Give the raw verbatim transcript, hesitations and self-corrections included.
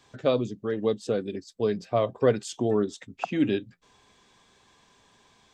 com is a great website that explains how credit score is computed.